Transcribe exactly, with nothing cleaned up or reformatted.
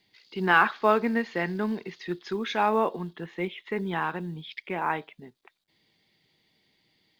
Die nachfolgende Sendung ist für Zuschauer unter sechzehn Jahren nicht geeignet.